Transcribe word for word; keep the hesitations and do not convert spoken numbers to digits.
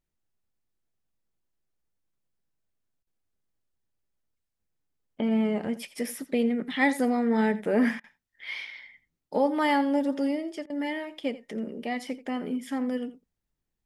Ee, açıkçası benim her zaman vardı. Olmayanları duyunca bir merak ettim. Gerçekten insanların